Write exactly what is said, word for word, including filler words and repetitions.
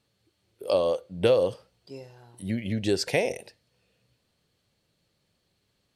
uh, duh. Yeah. You you just can't.